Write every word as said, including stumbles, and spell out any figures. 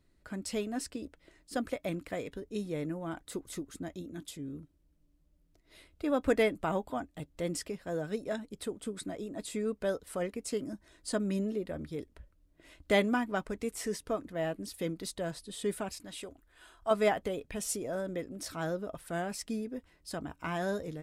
containerskib, som blev angrebet i januar to tusind og enogtyve. Det var på den baggrund, at danske rederier i to tusind og enogtyve bad Folketinget som mindeligt om hjælp. Danmark var på det tidspunkt verdens femte største søfartsnation, og hver dag passerede mellem tredive og fyrre skibe, som er ejet eller